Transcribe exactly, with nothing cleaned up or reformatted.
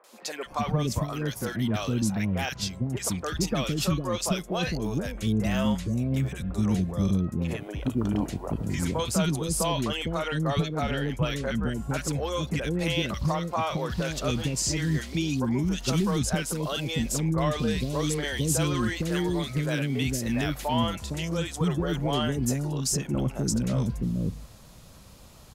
Nintendo Power Ups for under thirty dollars. I got you. Get some thirteen dollar Chug Bros. Like what? Oh, let me down. Give it a good old rub. Give me a good old rub. Season both sides with salt, onion powder, garlic powder, and black pepper. Add some oil in a pan, a crock pot, or Dutch oven. Sear your meat. Remove the Chug Bros. Add some onion, some garlic, rosemary, and celery. Then we're going to give that a mix in that fond. You ladies with a red wine, take a little sip. No one has to know.